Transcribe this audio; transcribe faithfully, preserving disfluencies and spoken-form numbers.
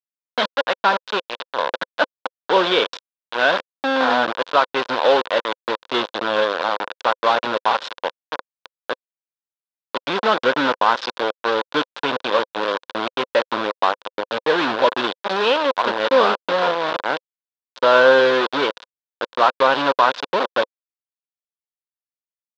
I can't see it. Well, yes, you know, um, it's like there's an old adage that says, you know, um, it's like riding a bicycle. If you've not ridden a bicycle for a good twenty odd years and you get back on your bicycle, you're very wobbly yes, on that course, bicycle. Yeah. You know? So, yes, it's like riding a bicycle, but